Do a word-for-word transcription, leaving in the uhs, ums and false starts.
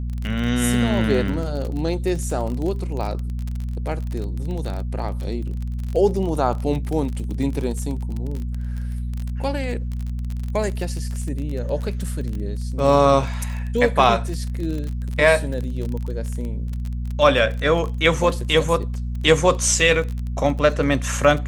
Hum. Se não houver uma, uma intenção do outro lado, da parte dele, de mudar para Aveiro, ou de mudar para um ponto de interesse em comum, qual é, qual é que achas que seria? Ou o que é que tu farias? Uh, tu epá, acreditas que, que é... funcionaria uma coisa assim? Olha, eu, eu vou eu vou eu vou-te ser completamente franco